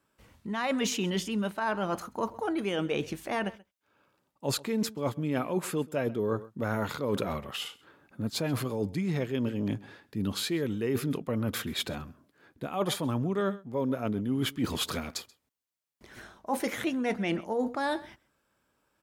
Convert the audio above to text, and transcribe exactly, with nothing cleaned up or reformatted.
naaimachines die mijn vader had gekocht, kon hij weer een beetje verder. Als kind bracht Mia ook veel tijd door bij haar grootouders. En het zijn vooral die herinneringen die nog zeer levend op haar netvlies staan. De ouders van haar moeder woonden aan de Nieuwe Spiegelstraat. Of ik ging met mijn opa